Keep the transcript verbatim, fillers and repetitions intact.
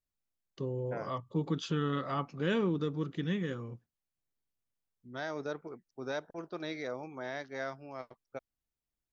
तो हाँ। आपको कुछ, आप गए हो उदयपुर की नहीं गए हो? मैं उधरपुर उदयपुर तो नहीं गया हूँ, मैं गया हूँ आपका